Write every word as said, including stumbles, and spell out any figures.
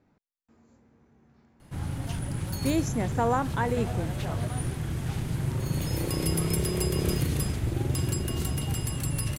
Песня «Салам алейкум».